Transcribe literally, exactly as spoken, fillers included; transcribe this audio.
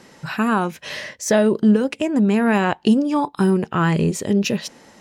have. So look in the mirror in your own eyes and just